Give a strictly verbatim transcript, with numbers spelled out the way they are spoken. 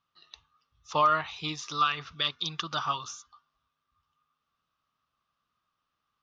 For his life back into the house.